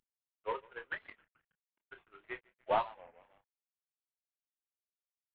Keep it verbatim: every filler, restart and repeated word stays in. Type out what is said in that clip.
dos, tres meses. Entonces, wow, wow.